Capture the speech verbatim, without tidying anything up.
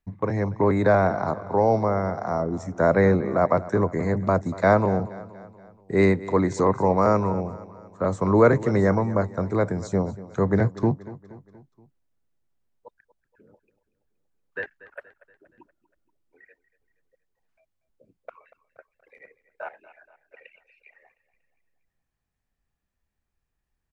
Por ejemplo, ir a, a Roma a visitar el- la parte de lo que es el Vaticano, el Coliseo Romano. O sea, son lugares que me llaman bastante la atención. ¿Qué opinas tú?